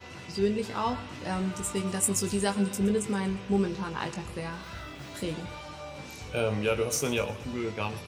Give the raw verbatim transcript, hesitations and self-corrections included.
persönlich auch. Ähm, deswegen, das sind so die Sachen, die zumindest meinen momentanen Alltag sehr prägen. Ähm, ja, du hast dann ja auch Google gar nicht